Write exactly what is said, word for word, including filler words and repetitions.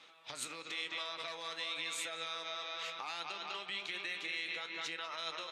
হযরতে মা হাওয়া আলাইহিস সালাম আদম নবীকে দেখে কাঁদছেন। আদম